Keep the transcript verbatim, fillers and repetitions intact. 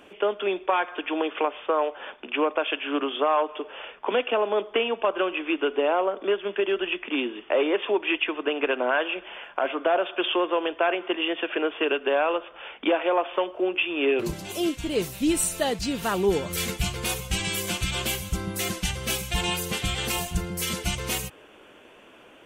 tanto o impacto de uma inflação, de uma taxa de juros alta, como é que ela mantém o padrão de vida dela, mesmo em período de crise. É esse o objetivo da engrenagem, ajudar as pessoas a aumentar a inteligência financeira delas e a relação com o dinheiro. Entrevista de valor.